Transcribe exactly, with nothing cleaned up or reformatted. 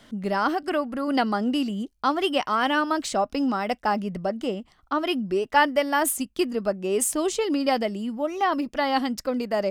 ಗ್ರಾಹಕ್ರೊಬ್ರು ನಮ್ ಅಂಗ್ಡಿಲಿ ಅವ್ರಿಗೆ ಆರಾಮಾಗ್ ಷಾಪಿಂಗ್ ಮಾಡಕ್ಕಾಗಿದ್ ಬಗ್ಗೆ, ಅವ್ರಿಗ್ ಬೇಕಾದ್ದೆಲ್ಲ ಸಿಕ್ಕಿದ್ರ್ ಬಗ್ಗೆ ಸೋಷಿಯಲ್ ಮೀಡಿಯಾದಲ್ಲಿ ಒಳ್ಳೆ ಅಭಿಪ್ರಾಯ ಹಂಚ್ಕೊಂಡಿದಾರೆ.